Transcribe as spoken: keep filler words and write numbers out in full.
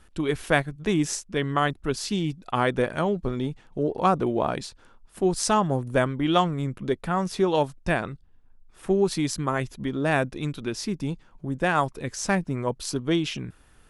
To effect this, they might proceed either openly or otherwise. For some of them belonging to the Council of Ten, forces might be led into the city without exciting observation.